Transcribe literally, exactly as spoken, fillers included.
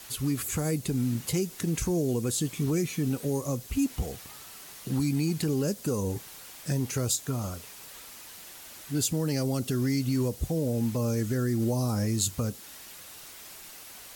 we've tried to take control of a situation or of people, we need to let go and trust God. This morning I want to read you a poem by a very wise but